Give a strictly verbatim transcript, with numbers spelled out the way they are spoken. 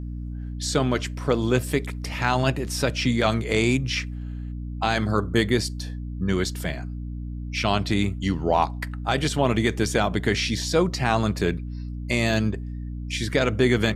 so much prolific talent at such a young age. I'm her biggest, newest fan. Shanti, you rock. I just wanted to get this out because she's so talented and she's got a big event